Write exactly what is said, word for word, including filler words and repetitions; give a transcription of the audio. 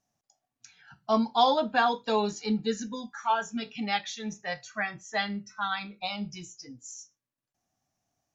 Um, all about those invisible cosmic connections that transcend time and distance.